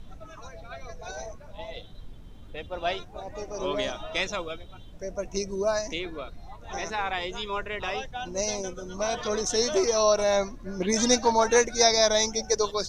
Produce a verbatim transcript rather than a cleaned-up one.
Paper भाई paper हो गया, कैसा हुआ पेपर? पेपर ठीक हुआ है। ठीक हुआ, कैसा आ रहा है? इजी मॉडरेट आई? नहीं, तो मैं थोड़ी सही थी और रीजनिंग को मॉडरेट किया गया, रैंकिंग के दो क्वेश्चन